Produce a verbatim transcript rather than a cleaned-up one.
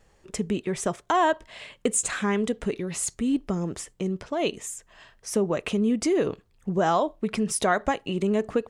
to beat yourself up, it's time to put your speed bumps in place. So what can you do? Well, we can start by eating a quick